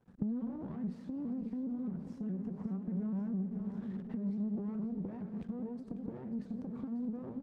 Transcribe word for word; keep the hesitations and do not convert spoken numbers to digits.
No, I certainly cannot, said the crocodile, as he walked back towards the banks of the Congo.